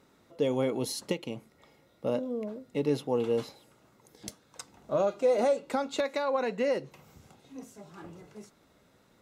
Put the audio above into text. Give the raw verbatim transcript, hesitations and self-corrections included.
there where it was sticking, but Ooh. It is what it is. Okay, hey, come check out what I did. It's so hot here, please.